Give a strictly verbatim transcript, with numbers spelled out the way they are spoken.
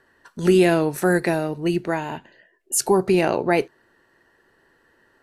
Leo, Virgo, Libra, Scorpio, right?